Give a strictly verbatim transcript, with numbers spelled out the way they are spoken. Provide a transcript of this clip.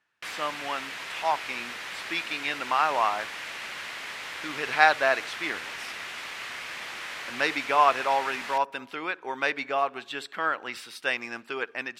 someone talking, speaking into my life who had had that experience. And maybe God had already brought them through it, or maybe God was just currently sustaining them through it, and it